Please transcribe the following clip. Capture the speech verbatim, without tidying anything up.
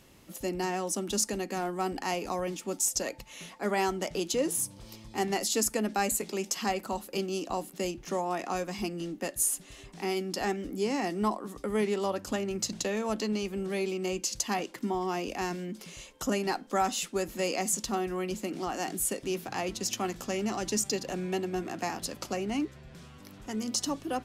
of their nails, I'm just going to go and run a orange wood stick around the edges, and that's just going to basically take off any of the dry overhanging bits. And um, yeah, not really a lot of cleaning to do. I didn't even really need to take my um, clean up brush with the acetone or anything like that and sit there for ages trying to clean it. I just did a minimum amount of cleaning. And then to top it up,